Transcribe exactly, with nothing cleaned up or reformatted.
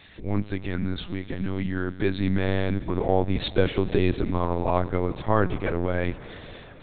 once again this week. I know you're a busy man with all these special days at Mar-a-Lago. It's hard to get away.